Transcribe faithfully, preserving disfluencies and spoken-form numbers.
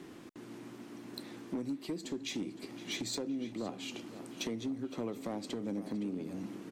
When he kissed her cheek, she suddenly blushed, changing her color faster than a chameleon.